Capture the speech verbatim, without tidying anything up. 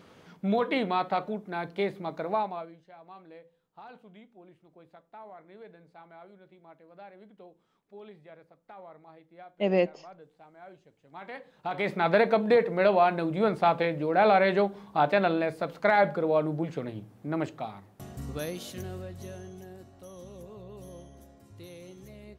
મોટી માથાકૂટના કેસમાં કરવામાં આવી છે। આ મામલે હાલ સુધી પોલીસનું કોઈ સત્તાવાર નિવેદન સામે આવ્યું નથી, માટે વધારે વિગતો પોલીસ જ્યારે સત્તાવાર માહિતી આપે ત્યારબાદ જ સામે આવી શકશે। માટે આ કેસના દરેક અપડેટ મેળવવા નવજીવન સાથે જોડાયેલા રહેજો। આ ચેનલને સબસ્ક્રાઇબ કરવાનું ભૂલશો નહીં। નમસ્કાર। વૈષ્ણવજન તો તેને